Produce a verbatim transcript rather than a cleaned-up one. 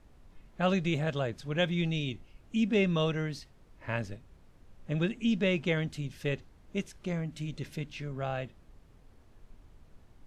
L E D headlights, whatever you need, eBay Motors has it. And with eBay Guaranteed Fit, it's guaranteed to fit your ride